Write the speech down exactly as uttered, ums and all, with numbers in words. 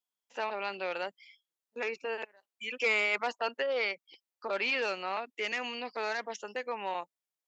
Estamos hablando, ¿verdad? Lo he visto de Brasil, que es bastante colorido, ¿no? Tiene unos colores bastante como